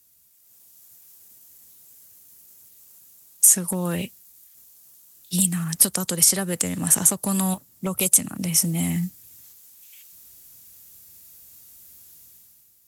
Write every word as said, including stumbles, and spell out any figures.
すごい。いいな。ちょっと後で調べてみます。あそこのロケ地なんですね。